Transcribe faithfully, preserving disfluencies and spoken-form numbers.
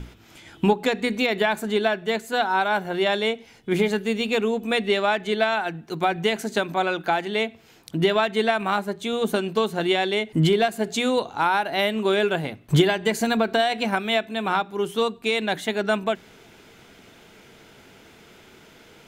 मुख्य अतिथि अजाक्स जिला अध्यक्ष आर आर हरियाले, विशेष अतिथि के रूप में देवास जिला उपाध्यक्ष चंपालाल काजले, देवास जिला महासचिव संतोष हरियाले, जिला सचिव आर एन गोयल रहे। जिला अध्यक्ष ने बताया कि हमें अपने महापुरुषों के नक्शे कदम पर